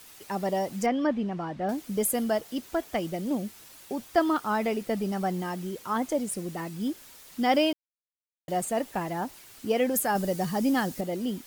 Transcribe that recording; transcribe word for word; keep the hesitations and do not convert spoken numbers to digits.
ಅವರ ಜನ್ಮದಿನವಾದ ಡಿಸೆಂಬರ್ ಇಪ್ಪತ್ತೈದನ್ನು ಉತ್ತಮ ಆಡಳಿತ ದಿನವನ್ನಾಗಿ ಆಚರಿಸುವುದಾಗಿ ನರೇಂದ್ರ ಮೋದಿ ಅವರ ಸರ್ಕಾರ ಎರಡು ಸಾವಿರದ ಹದಿನಾಲ್ಕರಲ್ಲಿ